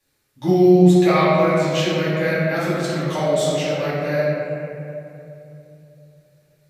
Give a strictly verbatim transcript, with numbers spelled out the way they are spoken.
ghouls, goblins, and shit like that. I think it's gonna call some shit like that.